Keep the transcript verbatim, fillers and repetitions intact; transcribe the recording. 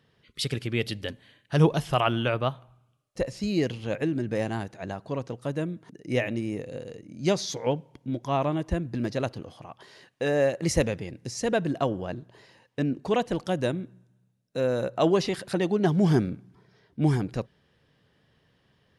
بشكل كبير جدا. هل هو أثر على اللعبة؟ تأثير علم البيانات على كرة القدم يعني يصعب مقارنة بالمجالات الأخرى لسببين. السبب الأول أن كرة القدم أول شيء خلينا نقول أنه مهم مهم